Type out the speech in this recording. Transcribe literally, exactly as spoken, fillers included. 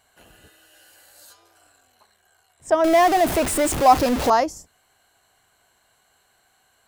So I'm now going to fix this block in place.